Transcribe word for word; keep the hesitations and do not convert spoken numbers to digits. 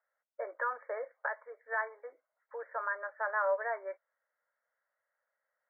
Entonces Patrick Riley puso manos a la obra y